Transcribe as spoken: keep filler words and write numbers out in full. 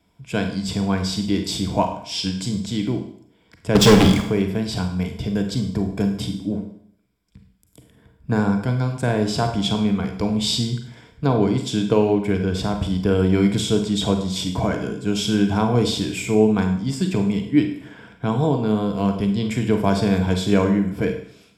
赚一千万系列企划实进记录，在这里会分享每天的进度跟体悟。那刚刚在虾皮上面买东西，那我一直都觉得虾皮的有一个设计超级奇怪的，就是它会写说满一四九免运，然后呢，呃，点进去就发现还是要运费。